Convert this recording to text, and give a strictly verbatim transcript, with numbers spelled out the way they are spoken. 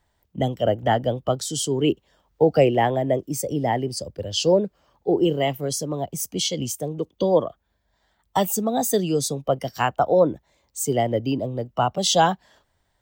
ng karagdagang pagsusuri o kailangan ng isailalim sa operasyon o i-refer sa mga espesyalistang doktor. At sa mga seryosong pagkakataon, sila na din ang nagpapasya